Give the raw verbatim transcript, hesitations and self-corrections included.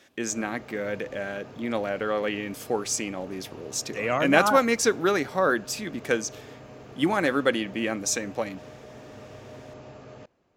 is not good at unilaterally enforcing all these rules too. They are and not. That's what makes it really hard too, because you want everybody to be on the same plane.